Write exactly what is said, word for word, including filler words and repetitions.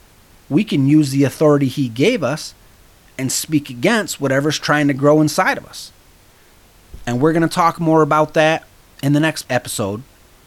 we can use the authority he gave us and speak against whatever's trying to grow inside of us. And we're going to talk more about that in the next episode.